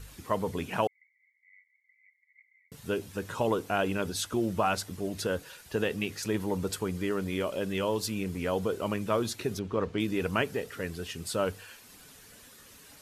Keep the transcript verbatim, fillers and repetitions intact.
probably help the the college, uh, you know, the school basketball to, to that next level in between there and the and the Aussie N B L. But I mean, those kids have got to be there to make that transition. So